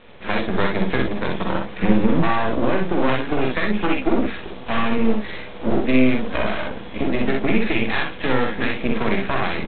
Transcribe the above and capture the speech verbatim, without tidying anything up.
tries to break in fifty and so on, mm-hmm. uh, was the one who essentially goofed on the, uh, the, the briefing after nineteen forty-five.